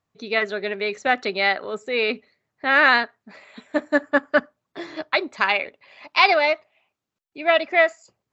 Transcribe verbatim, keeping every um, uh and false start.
You guys are gonna be expecting it. We'll see. Ha. I'm tired. Anyway, you ready, Chris?